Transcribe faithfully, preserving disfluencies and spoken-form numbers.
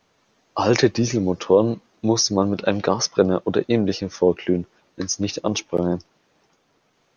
Alte Dieselmotoren musste man mit einem Gasbrenner oder Ähnlichem vorglühen, wenn sie nicht ansprangen.